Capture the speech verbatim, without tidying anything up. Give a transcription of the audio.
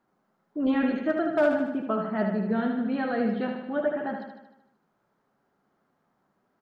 Nearly seven thousand people had begun to realize just what a catastrophe